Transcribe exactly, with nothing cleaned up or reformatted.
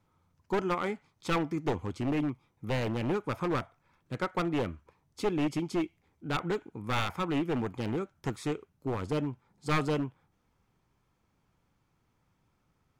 Cốt lõi trong tư tưởng Hồ Chí Minh về nhà nước và pháp luật là các quan điểm, triết lý chính trị, đạo đức và pháp lý về một nhà nước thực sự của dân, do dân,